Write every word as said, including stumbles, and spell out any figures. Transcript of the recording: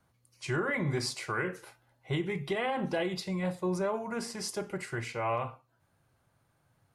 During this trip, he began dating Ethel's elder sister Patricia.